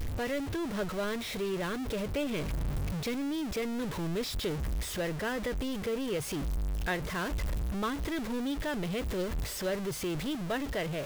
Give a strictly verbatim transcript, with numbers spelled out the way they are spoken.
परंतु भगवान श्री राम कहते हैं, जननी जन्म भूमिश्च स्वर्गादपि गरीयसी, अर्थात मातृभूमि का महत्व स्वर्ग से भी बढ़कर है।